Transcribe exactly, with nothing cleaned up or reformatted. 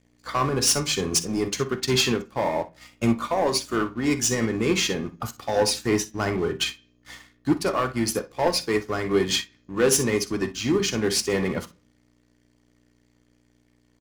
common assumptions in the interpretation of Paul and calls for a re-examination of Paul's faith language. Gupta argues that Paul's faith language resonates with a Jewish understanding of